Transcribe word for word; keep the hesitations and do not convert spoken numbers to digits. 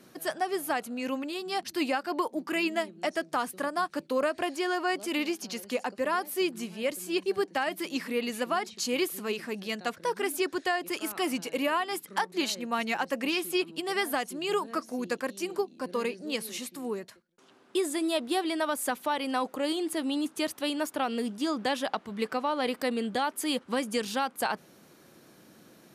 навязать миру мнение, что якобы Украина – это та страна, которая проделывает террористические операции, диверсии и пытается их реализовать через своих агентов. Так Россия пытается исказить реальность, отвлечь внимание от агрессии и навязать миру какую-то картинку, которой не существует. Из-за необъявленного сафари на украинцев Министерство иностранных дел даже опубликовало рекомендации воздержаться от